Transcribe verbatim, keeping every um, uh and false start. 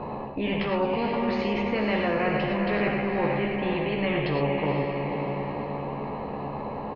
Il gioco consiste nel raggiungere più obiettivi nel gioco.